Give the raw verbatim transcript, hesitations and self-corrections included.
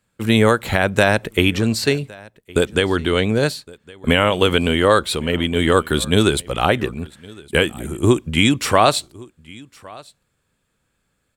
New York had that agency that they were doing this? I mean, I don't live in New York, so maybe New Yorkers knew this, but I didn't. Do you trust?